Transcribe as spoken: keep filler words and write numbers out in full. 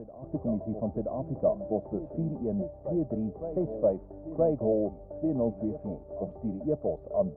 Suid-Afrika-Kommissie van Suid-Afrika, posbus vier een twee drie ses vyf, Craig Hall twee nul twee vier, of stuur 'n e-pos aan